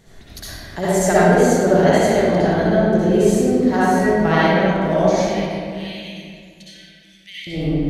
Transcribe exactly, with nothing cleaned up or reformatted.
Als Garnist bereiste er unter anderem Dresden, Kassel, Weimar, Braunschweig.